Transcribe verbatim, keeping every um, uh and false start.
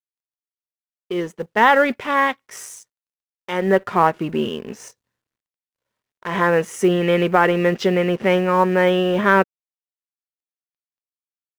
is the battery packs and the coffee beans. I haven't seen anybody mention anything on the how